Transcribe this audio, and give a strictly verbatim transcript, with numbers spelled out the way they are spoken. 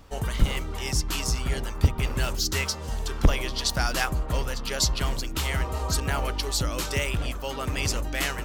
For him is easier than picking up sticks. Two players just fouled out, oh that's just Jones and Karen. So now our choices are O'Day, Evola, Meza, Baron.